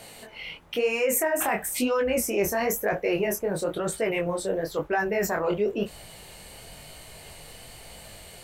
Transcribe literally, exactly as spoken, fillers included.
que esas acciones y esas estrategias que nosotros tenemos en nuestro plan de desarrollo y